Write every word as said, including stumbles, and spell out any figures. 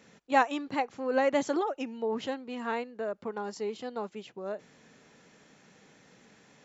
Yeah, impactful. Like there's a lot of emotion behind the pronunciation of each word.